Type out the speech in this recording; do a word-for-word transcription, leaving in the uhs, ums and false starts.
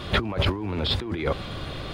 Too much room in the studio.